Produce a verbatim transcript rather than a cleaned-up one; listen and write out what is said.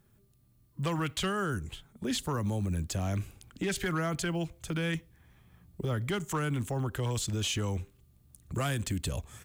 the return, at least for a moment in time, E S P N Roundtable today with our good friend and former co-host of this show, Ryan Tootell.